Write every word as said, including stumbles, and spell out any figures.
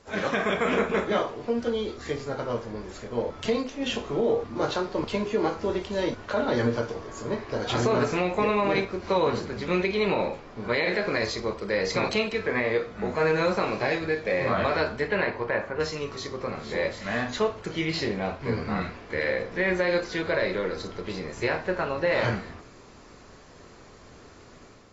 いや本当に誠実な方だと思うんですけど、研究職を、まあ、ちゃんと研究を全うできないから辞めたってことですよね。だからそうです。もうこのままいくと、ね、ちょっと自分的にも、まあ、やりたくない仕事で、しかも研究ってね、うん、お金の予算もだいぶ出て、はい、まだ出てない答え探しに行く仕事なんで、ね、ちょっと厳しいなっていうのがあって、うん、で在学中からいろいろちょっとビジネスやってたので、はい、